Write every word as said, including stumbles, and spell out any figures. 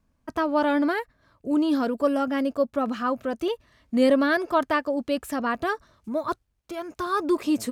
वातावरणमा उनीहरूको लगानीको प्रभावप्रति निर्माणकर्ताको उपेक्षाबाट म अत्यन्त दुखी छु।